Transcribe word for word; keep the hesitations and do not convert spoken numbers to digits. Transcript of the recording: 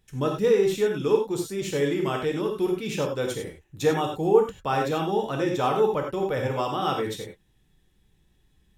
મધ્ય એશિયન લોક કુસ્તી શૈલી માટેનો તુર્કી શબ્દ છે, જેમાં કોટ, પાયજામો અને જાડો પટ્ટો પહેરવામાં આવે છે.